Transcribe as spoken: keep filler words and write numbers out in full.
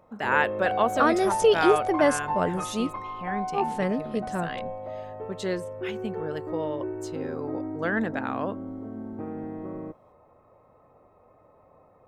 that, but also we talked Honesty about is the best um, how policy. she's parenting with Often we human thought, design, which is, I think, really cool to learn about.